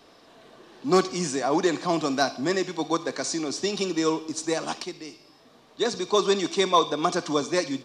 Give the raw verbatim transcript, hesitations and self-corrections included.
Not easy. I wouldn't count on that. Many people go to the casinos thinking they'll, it's their lucky day. Just because when you came out, the matatu was there, you